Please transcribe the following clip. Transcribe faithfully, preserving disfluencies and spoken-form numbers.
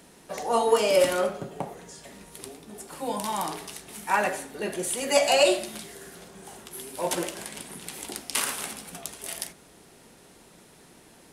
Oh well. It's cool, huh? Alex, look, you see the A? Open it.